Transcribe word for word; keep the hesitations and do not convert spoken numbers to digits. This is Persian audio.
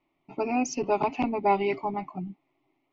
به خاطر صداقتم به بقیه کمک کنم.